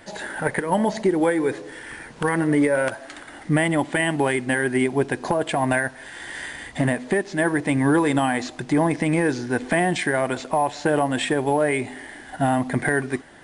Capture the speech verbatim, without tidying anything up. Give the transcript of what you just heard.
I could almost get away with running the uh, manual fan blade there the, with the clutch on there, and it fits and everything really nice, but the only thing is the fan shroud is offset on the Chevrolet um, compared to the